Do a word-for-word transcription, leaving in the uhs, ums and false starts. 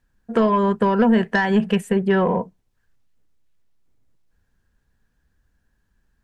todo, todos los detalles, qué sé yo.